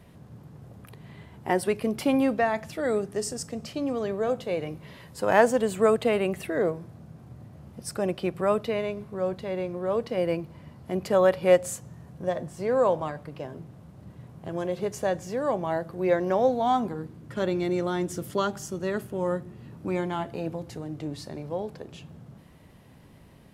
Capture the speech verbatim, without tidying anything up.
As we continue back through, this is continually rotating. So as it is rotating through, it's going to keep rotating, rotating, rotating until it hits that zero mark again. And when it hits that zero mark, we are no longer cutting any lines of flux, so therefore we are not able to induce any voltage.